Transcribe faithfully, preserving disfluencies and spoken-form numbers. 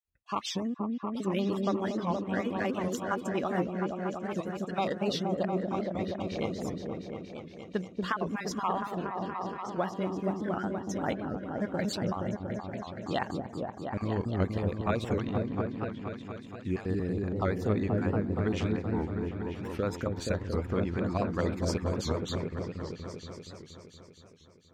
passion is mainly from like corporate, like it has to be on the motivation of the motivation is the most powerful weapon you can learn to like progress your life. Yeah, yeah, yeah. Oh, okay. I thought you, you I thought you meant originally the first couple of seconds I thought you meant heartbreak as a